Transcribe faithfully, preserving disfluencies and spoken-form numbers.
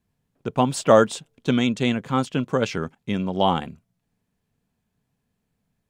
The pump starts to maintain a constant pressure in the line.